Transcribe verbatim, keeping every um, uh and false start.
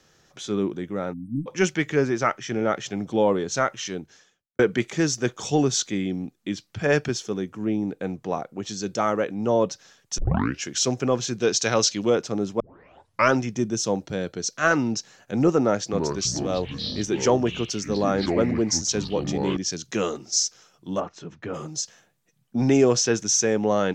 absolutely grand. Not just because it's action and action and glorious action, but because the colour scheme is purposefully green and black, which is a direct nod to the Matrix, something obviously that Stahelski worked on as well. And he did this on purpose. And another nice nod to this as well is that John Wick utters the lines, when Winston says, what do you need? He says, guns. Lots of guns. Neo says the same line